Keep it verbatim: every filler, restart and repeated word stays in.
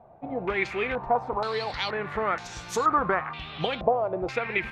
Race leader Pesarario out in front. Further back, Mike Bond in the seventy-four.